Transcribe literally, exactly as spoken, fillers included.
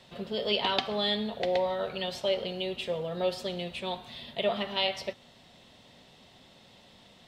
completely alkaline or, you know, slightly neutral or mostly neutral. I don't have high expectations.